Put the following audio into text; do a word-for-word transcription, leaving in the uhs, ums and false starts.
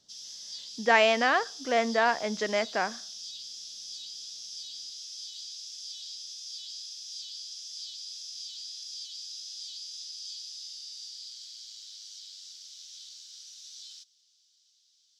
Diana, Glenda, and Janetta.